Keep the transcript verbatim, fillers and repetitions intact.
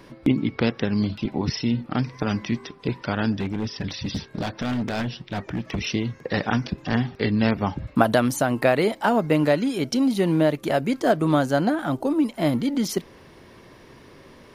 Une hyperthermie qui oscille entre trente-huit et quarante degrés Celsius. La tranche d'âge la plus touchée est entre un et neuf ans. Madame Sankare Awa Bengali est une jeune mère qui habite à Dumazana en commune un du district